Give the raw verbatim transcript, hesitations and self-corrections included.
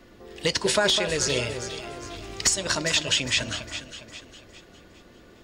לתקופה של איזה עשרים וחמש שלושים שנה.